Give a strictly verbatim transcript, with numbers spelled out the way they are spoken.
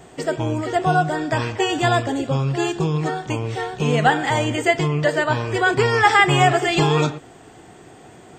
Kuulutemolokan tahti, jalkani pohti kukkutti. Ievan äiti se tyttönsä vahti, vaan kyllähän Ieva se jullutti.